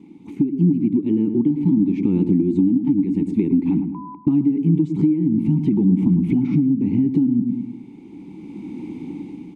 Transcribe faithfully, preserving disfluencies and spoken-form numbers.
für individuelle oder ferngesteuerte Lösungen eingesetzt werden kann. Bei der industriellen Fertigung von Flaschen, Behältern